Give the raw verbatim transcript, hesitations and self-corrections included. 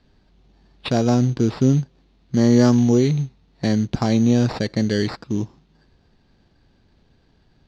Jalan Dusun, Mariam Way, and Pioneer Secondary School.